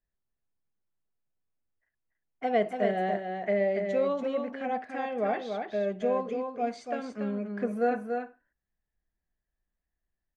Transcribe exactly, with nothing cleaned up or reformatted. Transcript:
Evet, eee, eee, Joel diye bir karakter var. Eee, Joel ilk başta mm, kızı